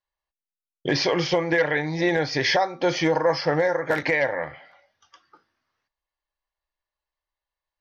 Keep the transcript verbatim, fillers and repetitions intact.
Les sols sont des résines séchantes sur roches mères calcaires.